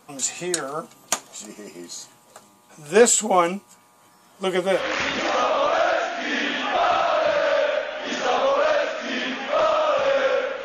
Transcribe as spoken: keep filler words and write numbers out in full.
ones here. Jeez. This one, look at this.